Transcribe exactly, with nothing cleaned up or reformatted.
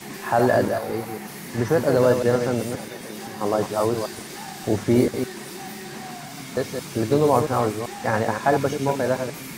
حل أداء بشوية أدوات زي مثلا اللايت أوت، وفي اللي دول معروفين أوي يعني حل باش الموقع ده